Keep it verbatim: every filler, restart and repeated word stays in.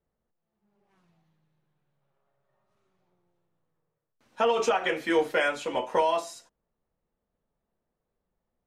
Hello Track and Field fans from across